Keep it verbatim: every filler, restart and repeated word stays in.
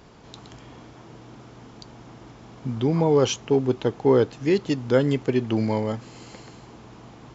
Думала, чтобы такое ответить, да не придумала.